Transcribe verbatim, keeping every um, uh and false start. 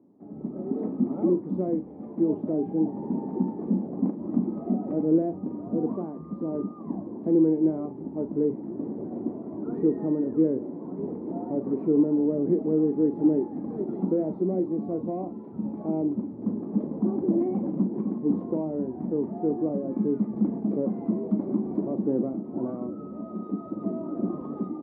Lucasade fuel station at the left, at the back, so any minute now, hopefully, she'll come into view. Hopefully she'll remember where we, where we agreed to meet. But yeah, it's amazing so far. Um, inspiring, feel, feel great actually, but it lasts me about an hour.